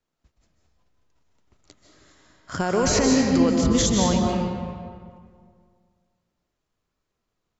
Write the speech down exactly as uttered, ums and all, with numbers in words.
Хороший анекдот, смешной.